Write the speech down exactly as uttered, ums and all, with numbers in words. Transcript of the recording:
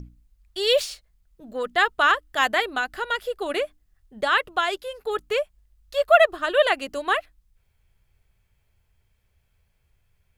ইস, গোটা পা কাদায় মাখামাখি করে ডার্ট বাইকিং করতে কী করে ভালো লাগে তোমার?